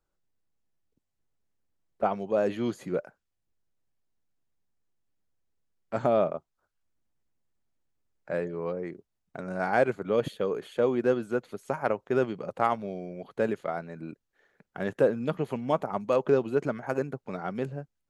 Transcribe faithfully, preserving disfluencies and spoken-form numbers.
طعمه بقى جوسي بقى. اه. ايوه ايوه. انا عارف اللي هو الشو... الشوي ده بالذات في الصحراء وكده بيبقى طعمه مختلف عن ال... عن الت... اللي بناكله في المطعم بقى وكده، وبالذات لما حاجه انت تكون عاملها